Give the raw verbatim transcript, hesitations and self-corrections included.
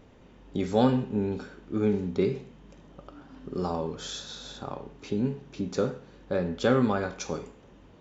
Yvonne Ng Uhde law Shau Ping Peter and Jeremiah Choy